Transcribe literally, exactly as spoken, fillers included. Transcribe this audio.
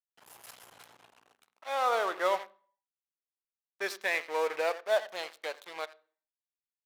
Oh, there we go. This tank loaded up. That tank's got too much